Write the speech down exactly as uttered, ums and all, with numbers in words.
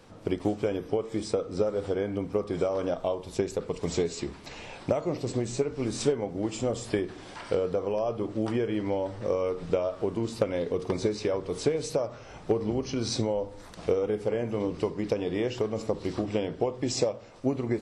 prikupljanje potpisa za referendum protiv davanja autocesta pod koncesiju. Nakon što smo iscrpili sve mogućnosti da vladu uvjerimo da odustane od koncesije autocesta, odlučili smo referendumom to pitanje riješiti, odnosno prikupljanje potpisa. Udruge